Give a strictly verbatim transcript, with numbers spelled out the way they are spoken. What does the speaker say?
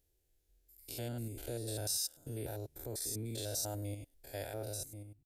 Kion pelas vi alproksimiĝas al mi, kaj aŭdas min.